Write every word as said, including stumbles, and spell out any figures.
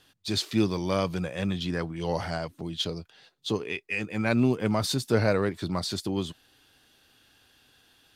just feel the love and the energy that we all have for each other. So, and, and I knew, and my sister had already, because my sister was